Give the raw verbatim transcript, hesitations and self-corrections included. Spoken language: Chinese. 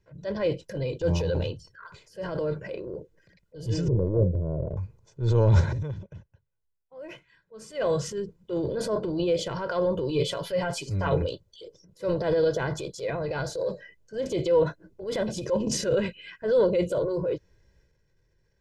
但他也可能也就觉得没差，哦、所以他都会陪我。就是、你是怎么问他的？是说，我室友是读那时候读夜校，他高中读夜校，所以他其实大我们一届、嗯，所以我们大家都叫他姐姐。然后我就跟他说：“可是姐姐我，我我不想挤公车、欸，还是我可以走路回去。”